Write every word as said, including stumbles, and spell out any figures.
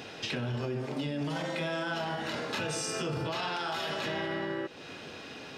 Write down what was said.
Hodně maká, přesto fláká.